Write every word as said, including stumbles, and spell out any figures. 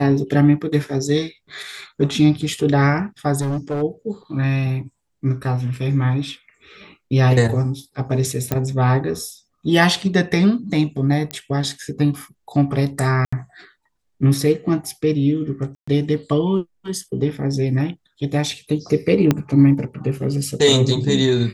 Para mim poder fazer, eu tinha que estudar, fazer um pouco, né? No caso, enfermagem. E aí, É. quando aparecer essas vagas, e acho que ainda tem um tempo, né? Tipo, acho que você tem que completar não sei quantos períodos para poder depois poder fazer, né? Porque acho que tem que ter período também para poder fazer essa Tem, prova tem aí. período.